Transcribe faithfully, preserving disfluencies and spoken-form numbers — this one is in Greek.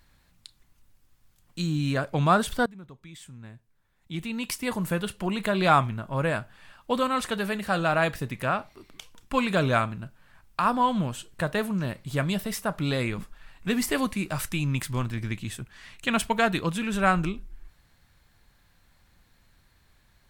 οι ομάδες που θα αντιμετωπίσουν. Γιατί οι Knicks τι έχουν φέτος? Πολύ καλή άμυνα. Ωραία. Όταν ο άλλος κατεβαίνει χαλαρά επιθετικά, πολύ καλή άμυνα. Άμα όμως κατέβουν για μια θέση στα playoff, δεν πιστεύω ότι αυτοί οι Knicks μπορούν να τη διεκδικήσουν. Και να σου πω κάτι, ο Julius Randle